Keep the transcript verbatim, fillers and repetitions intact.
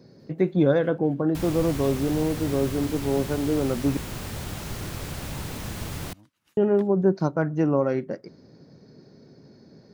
এতে কি হয়? একটা কোম্পানি তো ধরো দশ জনের মধ্যে দশ জনকে প্রমোশন দেবে না। দুজন জনের মধ্যে থাকার যে লড়াইটা